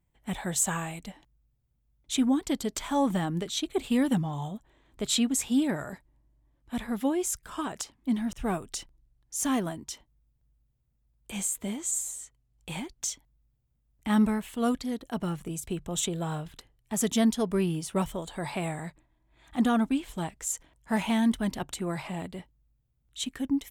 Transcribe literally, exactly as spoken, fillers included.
at her side. She wanted to tell them that she could hear them all, that she was here, but her voice caught in her throat, silent. Is this it? Amber floated above these people she loved as a gentle breeze ruffled her hair, and on a reflex, her hand went up to her head. She couldn't